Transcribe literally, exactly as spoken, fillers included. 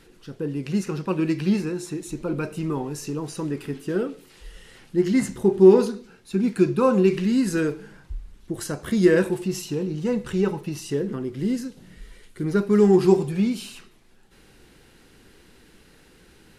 j'appelle l'Église, quand je parle de l'Église, hein, ce n'est pas le bâtiment, hein, c'est l'ensemble des chrétiens. L'Église propose celui que donne l'Église pour sa prière officielle. Il y a une prière officielle dans l'Église que nous appelons aujourd'hui